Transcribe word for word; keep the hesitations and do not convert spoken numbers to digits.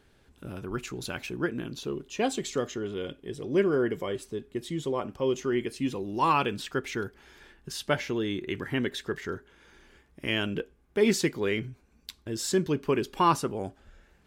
uh, the ritual is actually written in. So chiastic structure is a is a literary device that gets used a lot in poetry, it gets used a lot in scripture, especially Abrahamic scripture. And basically, as simply put as possible,